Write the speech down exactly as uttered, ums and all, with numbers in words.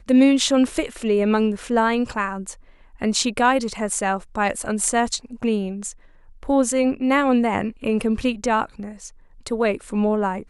The moon shone fitfully among the flying clouds, and she guided herself by its uncertain gleams, pausing now and then in complete darkness to wait for more light.